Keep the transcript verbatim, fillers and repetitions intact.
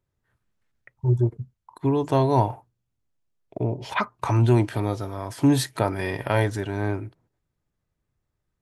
근데 그러다가 어, 확 감정이 변하잖아. 순식간에 아이들은.